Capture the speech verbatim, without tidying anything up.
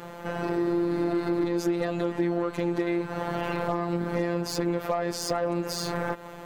is the end of the working day, um, and signifies silence.